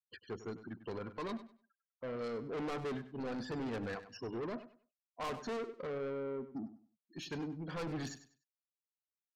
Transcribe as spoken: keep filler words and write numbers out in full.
açıkçası kriptoları falan. Ee, onlar böyle bunu hani senin yerine yapmış oluyorlar. Artı e, işte hangi risk